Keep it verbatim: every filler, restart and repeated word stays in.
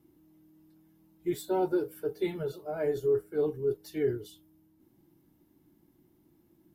He saw that Fatima's eyes were filled with tears.